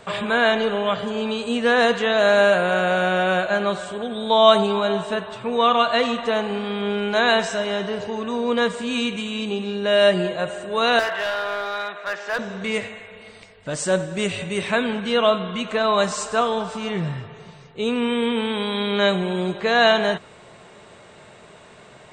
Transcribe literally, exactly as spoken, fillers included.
الرحمن الرحيم إذا جاء نصر الله والفتح ورأيت الناس يدخلون في دين الله أفواجا فسبح فسبح بحمد ربك واستغفره إنه كان